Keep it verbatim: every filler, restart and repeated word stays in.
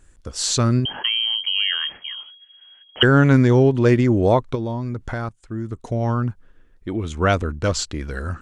The sun. Aaron and the old lady walked along the path through the corn. It was rather dusty there.